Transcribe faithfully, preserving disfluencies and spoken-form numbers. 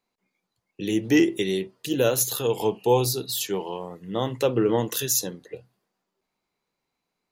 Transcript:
Les baies et les pilastres reposent sur un entablement très simple.